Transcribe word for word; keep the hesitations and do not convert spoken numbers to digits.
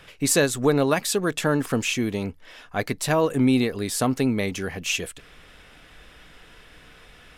He says, when Alexa returned from shooting, I could tell immediately something major had shifted.